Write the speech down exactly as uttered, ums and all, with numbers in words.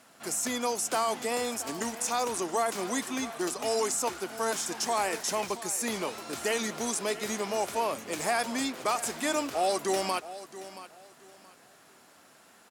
Casino-style games and new titles arriving weekly, there's always something fresh to try at Chumba Casino. The daily boosts make it even more fun. And have me about to get them all during my...